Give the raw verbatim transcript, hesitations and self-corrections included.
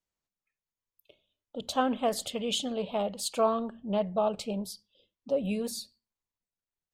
The town has traditionally had strong netball teams, the Utes.